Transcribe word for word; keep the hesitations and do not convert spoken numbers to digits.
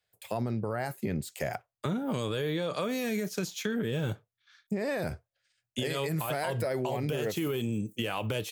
Tommen Baratheon's cat. Oh, there you go. Oh, yeah, I guess that's true. Yeah. Yeah. You know, in fact, I'll, I wonder. I'll bet if, you in. Yeah, I'll bet